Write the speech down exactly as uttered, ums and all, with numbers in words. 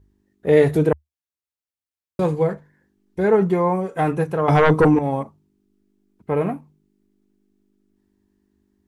Eh, estoy trabajando en software, pero yo antes trabajaba como, ¿perdona?